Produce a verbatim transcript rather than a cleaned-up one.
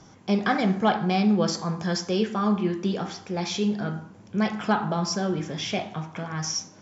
An unemployed man was on Thursday found guilty of slashing a nightclub bouncer with a shattered of glass